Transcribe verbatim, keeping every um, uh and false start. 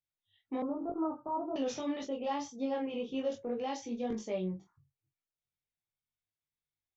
Momentos más tarde, los hombres de Glass llegan dirigidos por Glass y John Saint.